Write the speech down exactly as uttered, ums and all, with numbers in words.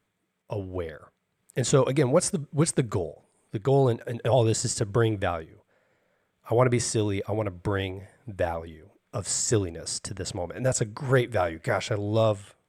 aware. And so again, what's the what's the goal? The goal in, in all this is to bring value. I want to be silly. I want to bring value of silliness to this moment. And that's a great value. Gosh, I love